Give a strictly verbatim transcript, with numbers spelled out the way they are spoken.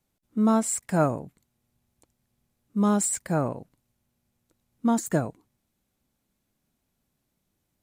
Moscow, Moscow, Moscow.